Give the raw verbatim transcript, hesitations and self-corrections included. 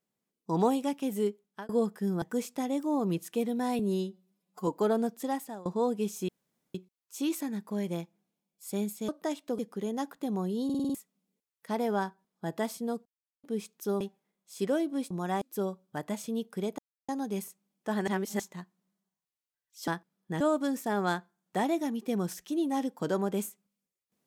思いがけず、アゴーくんはなくしたレゴを見つける前に、心の辛さを放下し、小さな声で、先生、取った人がくれなくてもいいんです。彼は私の物質を、白い物質をもらい物を私にくれたのです、と話しました。長文さんは誰が見ても好きになる子供です。